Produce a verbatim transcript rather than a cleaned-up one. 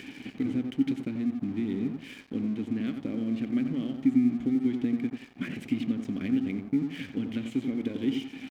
deshalb tut es da hinten weh und das nervt aber. Und ich habe manchmal auch diesen Punkt, wo ich denke, jetzt gehe ich mal zum Einrenken und lasse das mal wieder richten.